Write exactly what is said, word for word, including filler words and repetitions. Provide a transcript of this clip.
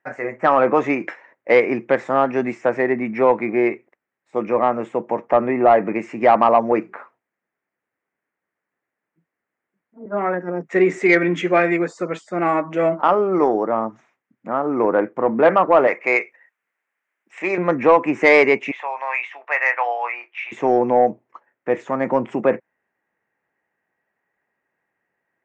anzi mettiamole così, è il personaggio di sta serie di giochi che sto giocando e sto portando in live, che si chiama Alan Wake. Quali sono le caratteristiche principali di questo personaggio? Allora, allora, il problema qual è? Che film, giochi, serie, ci sono i supereroi, ci sono persone con super